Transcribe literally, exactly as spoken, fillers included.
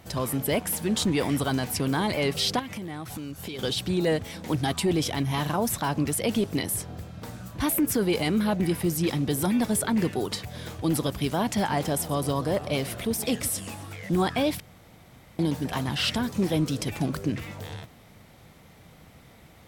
zweitausendsechs wünschen wir unserer Nationalelf starke Nerven, faire Spiele und natürlich ein herausragendes Ergebnis. Passend zur W M haben wir für Sie ein besonderes Angebot. Unsere private Altersvorsorge elf plus X. Nur elf und mit einer starken Rendite punkten.